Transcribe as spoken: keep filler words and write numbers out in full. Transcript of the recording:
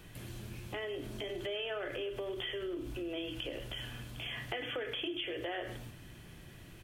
and and they are able to make it. And for a teacher, that